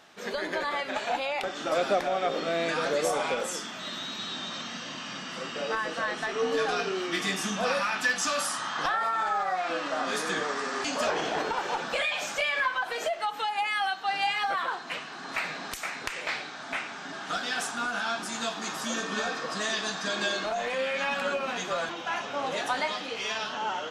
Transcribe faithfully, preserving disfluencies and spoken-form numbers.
You're gonna have hair. Meta a mão na frente, garota. Vai, vai, vai com tudo. Mit den super harten Schuss. Cristina, você chegou, foi ela, foi ela. Beim ersten Mal haben sie noch mit viel Glück klären können. Olha aqui.